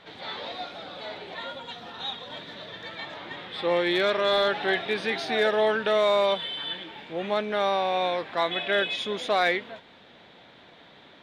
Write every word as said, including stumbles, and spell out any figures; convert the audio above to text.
So here uh, twenty-six year old uh, woman uh, committed suicide.